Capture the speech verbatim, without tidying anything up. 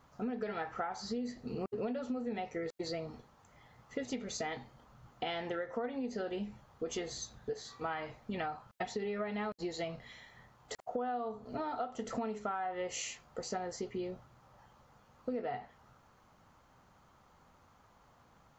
I'm going to go to my processes. Windows Movie Maker is using fifty percent, and the recording utility, which is this my you know studio right now, is using twelve, well, up to twenty-five-ish percent of the C P U. Look at that.